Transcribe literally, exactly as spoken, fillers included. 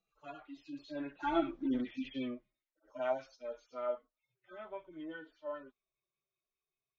Clap Eastern Standard Time. I'm going to be teaching a class that's uh, kind of up in the air as far as